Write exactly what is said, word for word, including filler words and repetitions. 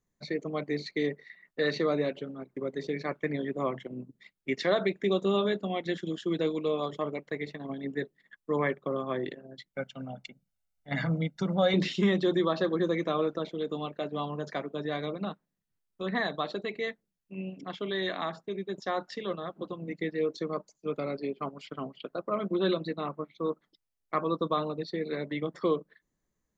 সে তোমার দেশকে আহ, সেবা দেওয়ার জন্য আর কি, বা দেশের স্বার্থে নিয়োজিত হওয়ার জন্য। এছাড়া ব্যক্তিগতভাবে তোমার যে সুযোগ সুবিধাগুলো সরকার থেকে সেনাবাহিনীদের প্রোভাইড করা হয় আহ, সেটার জন্য আর কি। আহ, মৃত্যুর ভয় নিয়ে যদি বাসায় বসে থাকি তাহলে তো আসলে তোমার কাজ বা আমার কাজ কারো কাজে আগাবে না। তো হ্যাঁ, বাসা থেকে উম, আসলে আসতে দিতে চাচ্ছিল না প্রথম দিকে, যে হচ্ছে ভাবছিল তারা যে সমস্যা সমস্যা, তারপর আমি বুঝাইলাম যে না, অবশ্য আপাতত বাংলাদেশের আহ, বিগত